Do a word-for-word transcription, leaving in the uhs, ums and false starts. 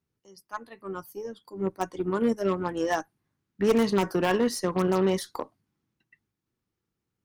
Están reconocidos como Patrimonio de la Humanidad, bienes naturales según la Unesco.